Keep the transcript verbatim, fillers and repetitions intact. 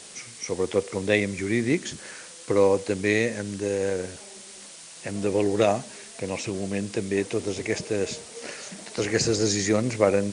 sobretot, com dèiem, jurídics, però també hem de, hem de valorar que en el seu moment també totes aquestes, totes aquestes decisions varen